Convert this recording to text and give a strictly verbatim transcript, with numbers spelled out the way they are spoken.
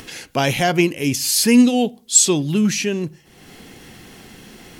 by having a single solution